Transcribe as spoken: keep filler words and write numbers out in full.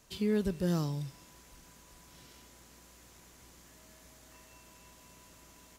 Hear the bell.